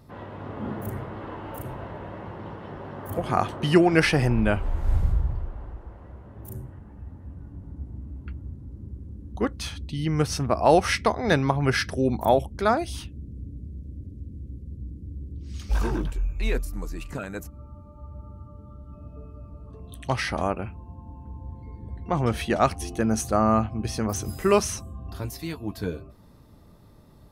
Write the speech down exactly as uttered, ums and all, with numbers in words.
Oha, bionische Hände. Gut, die müssen wir aufstocken. Dann machen wir Strom auch gleich. Gut, jetzt muss ich keine... Ach, schade. Machen wir vierhundertachtzig, denn ist da ein bisschen was im Plus. Transferroute.